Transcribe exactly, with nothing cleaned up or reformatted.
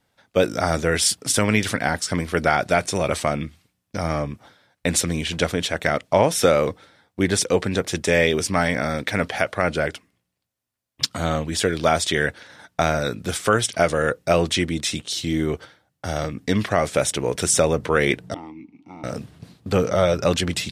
But uh, there's so many different acts coming for that. That's a lot of fun, um, and something you should definitely check out. Also, we just opened up today. It was my uh, kind of pet project. Uh, we started last year. Uh, the first ever L G B T Q um, improv festival to celebrate um, uh, the uh, L G B T